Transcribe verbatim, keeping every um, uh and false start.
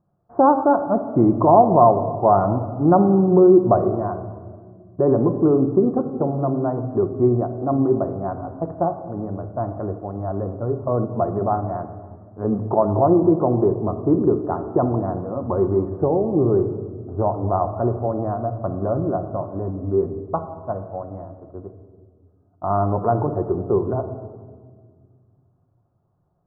Khác á, nó chỉ có vào khoảng năm mươi bảy nghìn. Đây là mức lương chính thức trong năm nay được ghi nhận, năm mươi bảy nghìn ở Texas, nhưng mà sang California lên tới hơn bảy mươi ba nghìn. Nên còn có những cái công việc mà kiếm được cả trăm ngàn nữa, bởi vì số người dọn vào California đã phần lớn là dọn lên miền Bắc California. Thưa quý vị, à, Ngọc Lan có thể tưởng tượng đó,